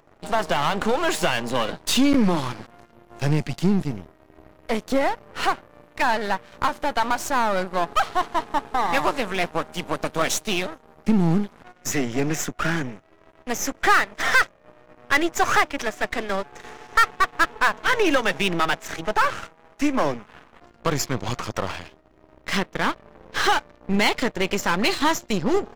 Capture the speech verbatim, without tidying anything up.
Was daran komisch sein soll. Timon! Θα είναι επικίνδυνο. Ε και? Χα, καλά. Αυτά τα μασάω εγώ. Εγώ δεν βλέπω τίποτα το αστείο. Timon, זה יהיה מסוכן. מסוכן? חה! אני צוחקת לסכנות. אני לא מבין מה מצחיק אותך. टीमोन, पर इसमें बहुत खतरा है। खतरा? हाँ, मैं खतरे के सामने हंसती हूँ।